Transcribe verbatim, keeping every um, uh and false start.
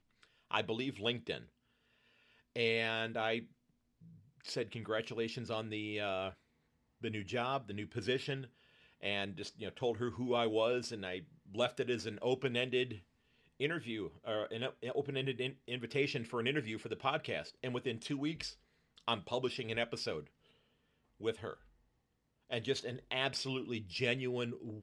I believe LinkedIn. And I said, congratulations on the uh, the new job, the new position, and just, you know, told her who I was, and I left it as an open-ended interview, or an open-ended in- invitation for an interview for the podcast. And within two weeks, I'm publishing an episode with her. And just an absolutely genuine,